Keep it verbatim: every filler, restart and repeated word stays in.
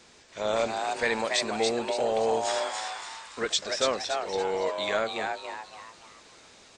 Um, very much in the mould of Richard the Third or Iago.